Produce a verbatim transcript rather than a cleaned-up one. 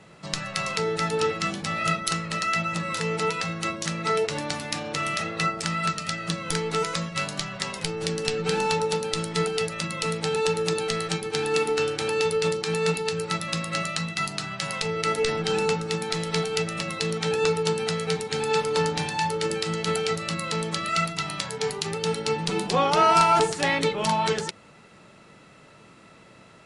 Oh, Sandy boys.